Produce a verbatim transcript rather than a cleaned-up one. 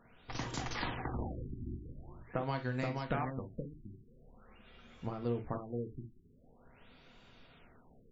Thought my grenade Thought my stopped grenade. My little part.